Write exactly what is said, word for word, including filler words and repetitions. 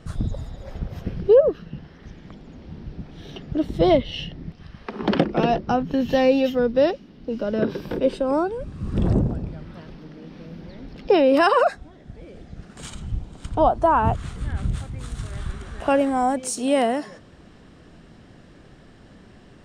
Woo! What a fish. Alright, after staying here for a bit, we got a fish on. Here we are. What, that? Potty mods, yeah.